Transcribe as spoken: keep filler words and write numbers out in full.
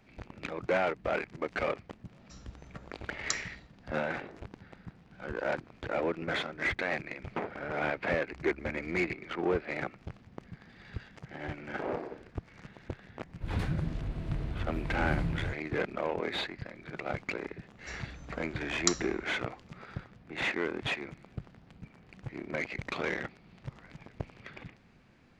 No doubt about it, because uh, I, I, I wouldn't misunderstand him. Uh, I've had a good many meetings with him, and uh, sometimes he doesn't always see things like the things as you do, so be sure that you, you make it clear.